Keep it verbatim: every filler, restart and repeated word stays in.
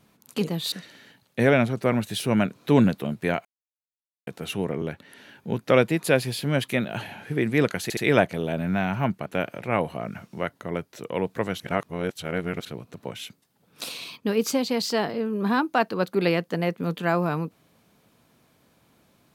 Kiitos. Helena, sä oot varmasti Suomen tunnetuimpia suurelle, mutta olet itse asiassa myöskin hyvin vilkas eläkeläinen, nämä hampaita rauhaan, vaikka olet ollut professori yhdeksän vuotta poissa. No itse asiassa hampaat ovat kyllä jättäneet minut rauhaan, mutta